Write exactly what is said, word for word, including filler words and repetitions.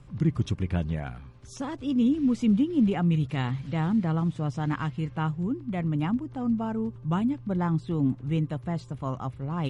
Berikut cuplikannya. Saat ini musim dingin di Amerika dan dalam suasana akhir tahun dan menyambut tahun baru banyak berlangsung Winter Festival of Light